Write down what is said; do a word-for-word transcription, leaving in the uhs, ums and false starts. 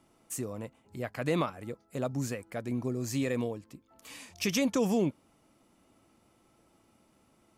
e accade Mario e la busecca ad ingolosire molti. C'è gente ovunque.